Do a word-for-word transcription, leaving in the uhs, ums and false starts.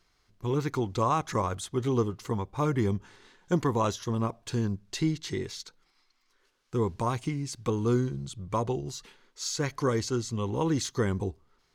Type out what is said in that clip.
Political diatribes were delivered from a podium improvised from an upturned tea chest. There were bikies, balloons, bubbles, sack races and a lolly scramble.